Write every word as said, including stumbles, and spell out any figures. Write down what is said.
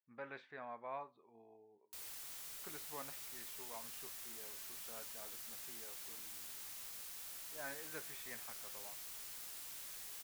نبلّش فيها مع بعض وكل أسبوع نحكي شو عم نشوف فيها وشو الشغلات اللي عجبتنا فيها وشو ال يعني إذا في شي ينحكى طبعًا.